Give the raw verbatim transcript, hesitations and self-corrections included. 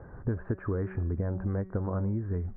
This situation began to make them uneasy.